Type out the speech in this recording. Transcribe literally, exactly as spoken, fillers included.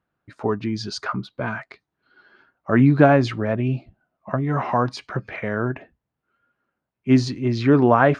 before Jesus comes back. Are you guys ready? Are your hearts prepared? Is, is your life